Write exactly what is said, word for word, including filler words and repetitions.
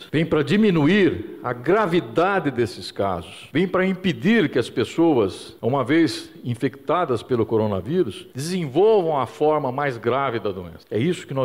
vem para diminuir a gravidade desses casos, vem para impedir que as pessoas, uma vez infectadas pelo coronavírus, desenvolvam a forma mais grave da doença. É isso que nós